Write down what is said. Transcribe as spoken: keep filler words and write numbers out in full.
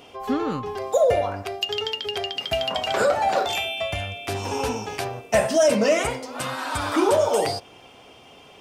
Hmm. Oh. A play, man. Cool.